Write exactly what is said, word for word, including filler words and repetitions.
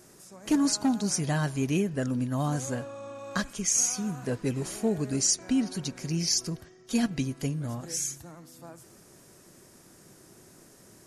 que nos conduzirá à vereda luminosa, aquecida pelo fogo do Espírito de Cristo que habita em nós.